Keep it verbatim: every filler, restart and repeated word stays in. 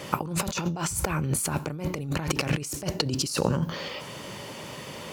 o non faccio abbastanza per mettere in pratica il rispetto di chi sono.